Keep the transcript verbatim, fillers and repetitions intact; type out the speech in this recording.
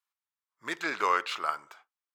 Mitteldeutschland.